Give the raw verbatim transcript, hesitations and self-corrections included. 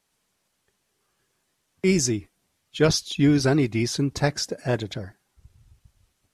Easy, just use any decent text editor.